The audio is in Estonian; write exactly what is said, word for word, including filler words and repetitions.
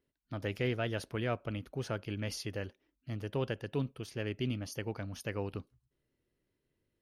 Nad ei käi väljaspool Jaapanit kusagil messidel, nende toodete tuntus levib inimeste kogemuste kaudu.